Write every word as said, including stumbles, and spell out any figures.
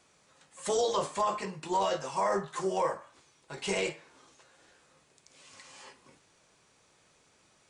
full of fucking blood, hardcore, okay?